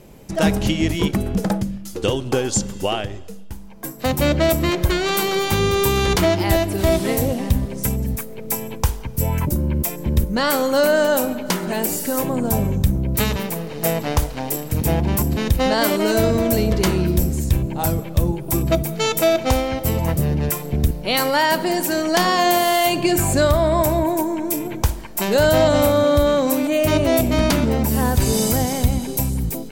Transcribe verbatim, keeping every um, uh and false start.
Takiri, don't ask why. At the rest, my love has come alone. My lonely days are over, and life is like a song. Oh,